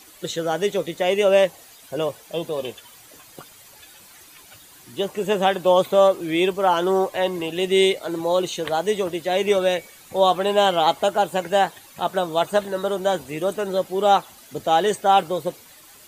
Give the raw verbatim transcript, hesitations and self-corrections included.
शहजादी झोटी चाहिए होवे हेलो यही तो रेट जिस किसी साढ़े दोस्त वीर भरा नूं ए नीली दी अनमोल शहजादी झोटी चाहिए होवे वो अपने नाल राबता कर सकता है। अपना व्हाट्सएप नंबर होंदा जीरो तीन सौ पूरा बतालीस सताहठ दो सौ